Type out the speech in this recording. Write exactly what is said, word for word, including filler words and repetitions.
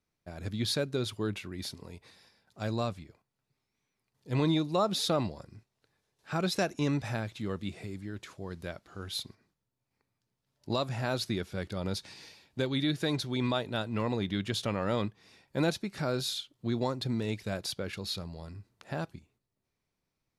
Have you said those words recently? I love you. And when you love someone, how does that impact your behavior toward that person? Love has the effect on us that we do things we might not normally do just on our own, and that's because we want to make that special someone happy.